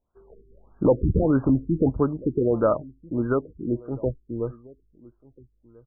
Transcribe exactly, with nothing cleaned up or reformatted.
La plupart de celles-ci sont produites au Canada, les autres le sont en Chine.